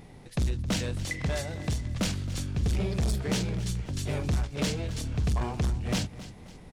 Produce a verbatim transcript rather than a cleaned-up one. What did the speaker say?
It's just love. Pain and scream in my head, on my neck.